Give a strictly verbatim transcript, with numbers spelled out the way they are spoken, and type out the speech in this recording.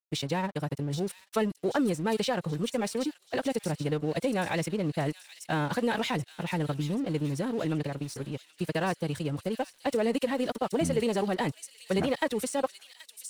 بالشجاعة، إغاثة الملهوف، وأميز ما يتشاركه المجتمع السعودي الأكلات التراثية. لو أتينا على سبيل المثال أخذنا الرحالة الرحالة الغربيون الذين زاروا المملكة العربية السعودية في فترات تاريخية مختلفة أتوا على ذكر هذه الأطباق، وليس الذين زاروها الآن والذين أتوا في السابق